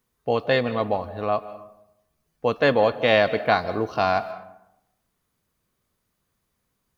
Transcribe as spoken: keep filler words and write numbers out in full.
โปเต้มันมาบอกฉันแล้วโปเต้บอกว่าแกไปกลางกับลูกค้า